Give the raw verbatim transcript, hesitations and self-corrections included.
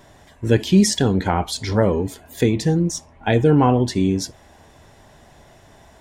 The Keystone Cops drove Phaetons, either Model Ts